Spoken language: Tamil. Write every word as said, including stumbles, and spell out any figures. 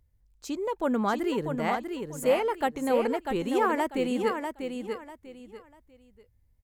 சின்ன பொண்ணு மாதிரி இருந்த, சேலை கட்டின உடனே பெரிய ஆளா தெரியுது.